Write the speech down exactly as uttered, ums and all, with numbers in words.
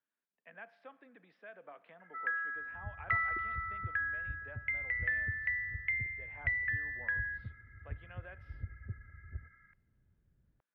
And that's something to be said about Cannibal Corpse, because how I don't I can't think of many death metal bands that have earworms. Like, you know, that's